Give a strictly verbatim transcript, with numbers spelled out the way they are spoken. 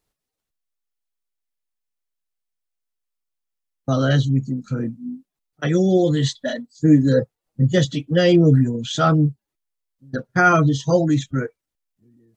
Father, as we conclude, pray all this then through the majestic name of your Son, in the power of this Holy Spirit,